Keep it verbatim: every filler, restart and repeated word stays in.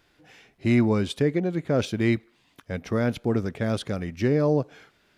He was taken into custody and transported to the Cass County Jail